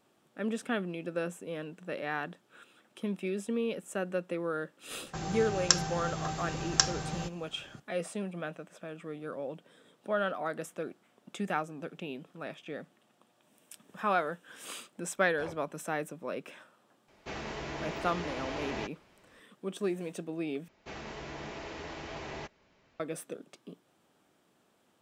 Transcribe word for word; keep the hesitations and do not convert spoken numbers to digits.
I'm just kind of new to this, and the ad confused me. It said that they were yearlings born on eight thirteen, which I assumed meant that the spiders were a year old, born on August two thousand thirteen, last year. However, the spider is about the size of, like, my thumbnail, maybe, which leads me to believe August thirteenth.